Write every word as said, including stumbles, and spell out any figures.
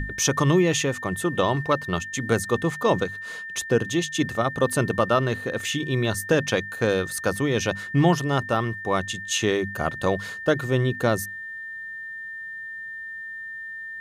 Przekonuje się w końcu do płatności bezgotówkowych. czterdzieści dwa procent badanych wsi i miasteczek wskazuje, że można tam płacić kartą. Tak wynika z